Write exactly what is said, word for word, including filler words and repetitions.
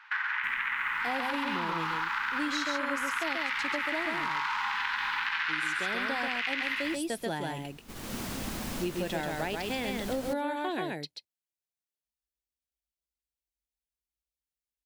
Every morning, we show respect to the flag. We stand up and face the flag. We put our right hand over our heart.